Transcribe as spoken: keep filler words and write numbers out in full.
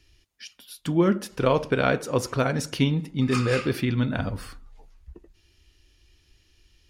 Stewart trat bereits als kleines Kind in den Werbefilmen auf.